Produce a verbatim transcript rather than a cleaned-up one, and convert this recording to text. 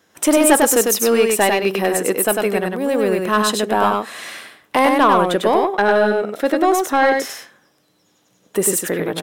Today's episode is really exciting because it's something that I'm really, really passionate about and knowledgeable. Um, for the most part, this is pretty much